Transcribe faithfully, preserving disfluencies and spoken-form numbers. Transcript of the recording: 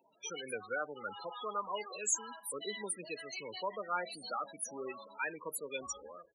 schon in der Werbung mein Popcorn am Aufessen und ich muss mich jetzt schon vorbereiten. Dafür tue ich einen Kopfhörer ins Ohr.